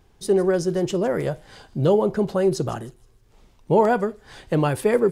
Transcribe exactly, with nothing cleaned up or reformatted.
in a residential area, no one complains about it. Moreover, and my favorite